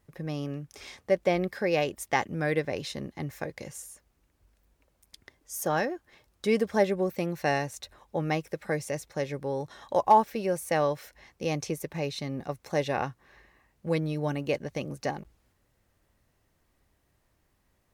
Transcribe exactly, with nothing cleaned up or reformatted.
dopamine that then creates that motivation and focus. So, do the pleasurable thing first, or make the process pleasurable, or offer yourself the anticipation of pleasure when you want to get the things done.